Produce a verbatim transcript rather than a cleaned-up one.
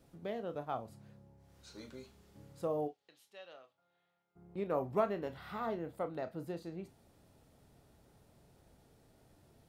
man of the house. Sleepy? So instead of, you know, running and hiding from that position, he's